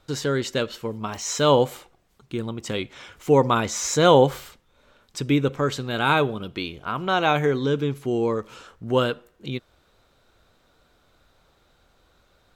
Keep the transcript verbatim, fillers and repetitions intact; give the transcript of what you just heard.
necessary steps for myself. Again, let me tell you, for myself to be the person that I want to be. I'm not out here living for what, you know,